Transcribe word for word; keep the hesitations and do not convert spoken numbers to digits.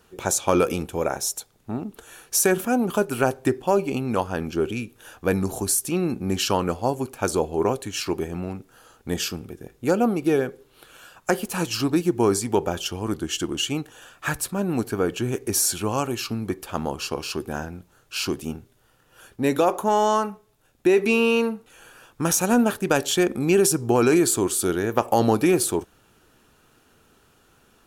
پس حالا اینطور است. صرفاً میخواد رد پای این ناهنجاری و نخستین نشانه ها و تظاهراتش رو بهمون نشون بده. یالا میگه اگه تجربه بازی با بچه ها رو داشته باشین حتما متوجه اصرارشون به تماشا شدن شدین. نگاه کن، ببین. مثلا وقتی بچه میرسه بالای سرسره و آماده سر